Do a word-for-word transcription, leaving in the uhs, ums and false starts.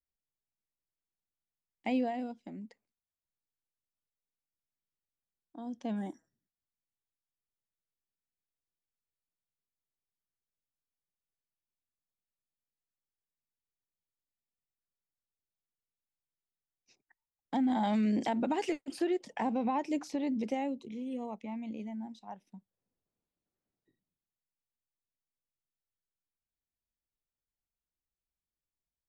ايوه ايوه فهمت. اه تمام. انا ببعت لك صورة ببعت لك صورة بتاعي وتقولي لي هو بيعمل ايه، لان انا مش عارفة.